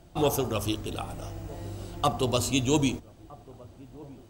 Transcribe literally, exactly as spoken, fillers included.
वफ़िल रफ़ीक़िल आला। अब तो बस ये जो भी